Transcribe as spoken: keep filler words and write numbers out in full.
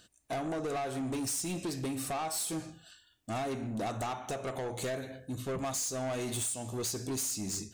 É uma modelagem bem simples, bem fácil, né, e adapta para qualquer informação aí de som que você precise.